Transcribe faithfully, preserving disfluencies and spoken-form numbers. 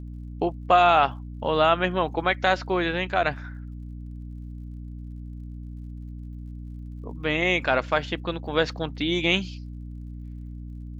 Opa! Olá, meu irmão. Como é que tá as coisas, hein, cara? Tô bem, cara. Faz tempo que eu não converso contigo, hein?